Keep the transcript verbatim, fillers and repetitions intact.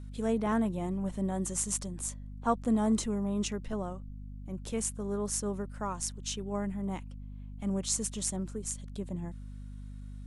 He lay down again with the nun's assistance, helped the nun to arrange her pillow, and kissed the little silver cross which she wore in her neck and which Sister Simplice had given her.